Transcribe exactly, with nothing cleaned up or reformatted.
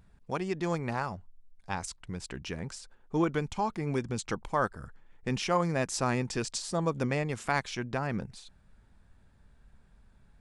"What are you doing now?" asked Mister Jenks, who had been talking with Mister Parker and showing that scientist some of the manufactured diamonds.